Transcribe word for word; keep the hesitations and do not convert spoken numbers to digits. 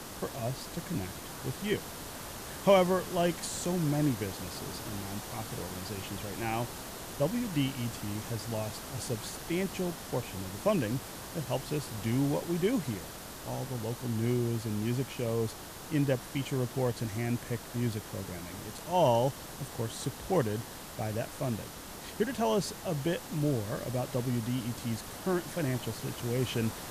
for us to connect with you. However, like so many businesses and nonprofit organizations right now, W D E T has lost a substantial portion of the funding that helps us do what we do here. All the local news and music shows, in-depth feature reports, and hand-picked music programming. It's all, of course, supported by that funding. Here to tell us a bit more about W D E T's current financial situation